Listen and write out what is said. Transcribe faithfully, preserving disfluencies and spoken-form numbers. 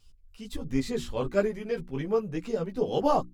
কিছু দেশে সরকারী ঋণের পরিমাণ দেখে আমি তো অবাক!